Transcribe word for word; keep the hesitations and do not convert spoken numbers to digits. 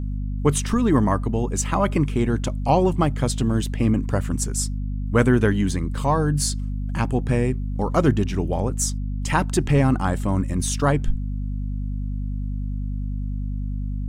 What's truly remarkable is how I can cater to all of my customers' payment preferences. Whether they're using cards, Apple Pay, or other digital wallets, Tap to Pay on iPhone and Stripe